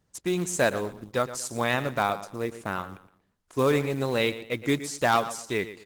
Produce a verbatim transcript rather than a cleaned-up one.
This being settled, the ducks swam about till they found, floating in the lake, a good stout stick,